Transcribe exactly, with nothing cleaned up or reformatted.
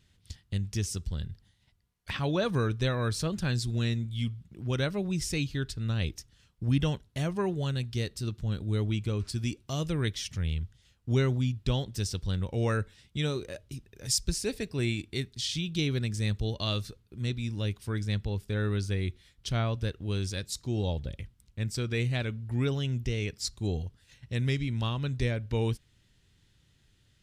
and discipline. However, there are sometimes when you, whatever we say here tonight, we don't ever want to get to the point where we go to the other extreme where we don't discipline, or, you know, specifically, it, she gave an example of maybe like, for example, if there was a child that was at school all day, and so they had a grilling day at school, and maybe mom and dad both